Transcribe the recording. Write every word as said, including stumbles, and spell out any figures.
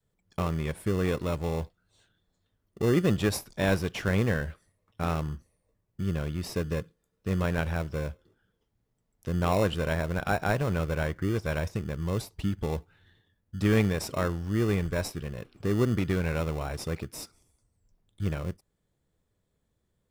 on the affiliate level, or even just as a trainer. Um, you know, you said that they might not have the the knowledge that I have, and I, I don't know that I agree with that. I think that most people doing this are really invested in it. They wouldn't be doing it otherwise. Like, it's, you know, it's